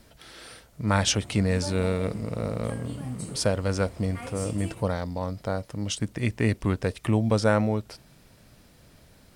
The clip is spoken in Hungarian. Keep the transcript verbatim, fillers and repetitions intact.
máshogy kinéző szervezet, mint, mint korábban. Tehát most itt, itt épült egy klub az elmúlt